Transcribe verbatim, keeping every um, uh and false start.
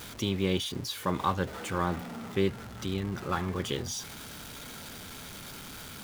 deviations from other Dravidian languages.